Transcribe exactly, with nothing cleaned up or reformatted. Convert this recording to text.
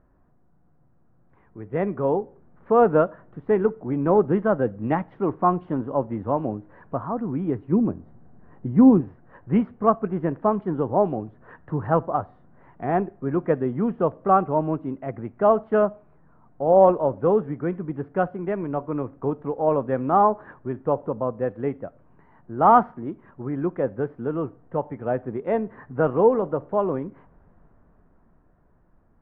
We then go further to say, look, we know these are the natural functions of these hormones, but how do we as humans use these properties and functions of hormones to help us? And we look at the use of plant hormones in agriculture. All of those, we're going to be discussing them. We're not going to go through all of them now. We'll talk about that later. Lastly, we look at this little topic right at the end, the role of the following